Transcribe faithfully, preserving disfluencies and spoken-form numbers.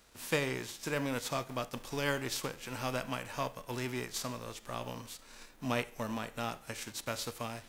phase. Today I'm going to talk about the polarity switch and how that might help alleviate some of those problems, might or might not, I should specify.